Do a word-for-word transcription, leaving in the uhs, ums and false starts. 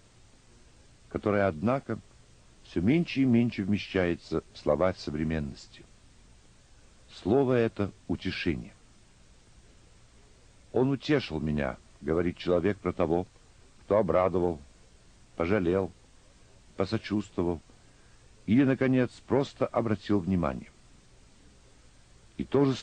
которое, однако, все меньше и меньше вмещается в словарь современности. Слово это — утешение. «Он утешил меня», — говорит человек про того, кто обрадовал, пожалел, посочувствовал или, наконец, просто обратил внимание. И то же